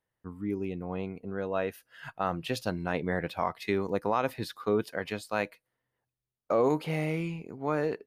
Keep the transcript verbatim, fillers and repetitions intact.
really annoying in real life. Um, just a nightmare to talk to. Like, a lot of his quotes are just like, okay, what